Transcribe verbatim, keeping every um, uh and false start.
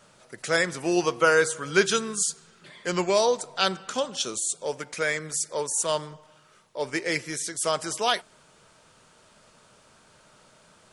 the claims of all the various religions in the world, and conscious of the claims of some of the atheistic scientists like